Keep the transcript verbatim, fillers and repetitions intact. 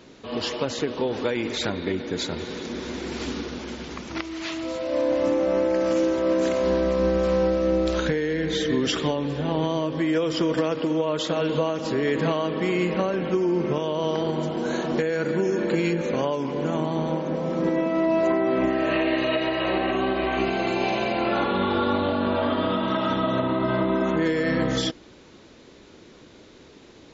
Uspase ko kay Sanggay Tesa. Jesus jauna zurratua salbatzera bihaldua, erruki jauna.